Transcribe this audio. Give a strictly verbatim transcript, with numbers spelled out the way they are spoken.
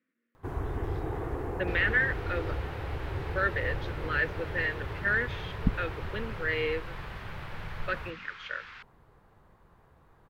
The manor of Burbage lies within the parish of Wingrave, Buckinghamshire.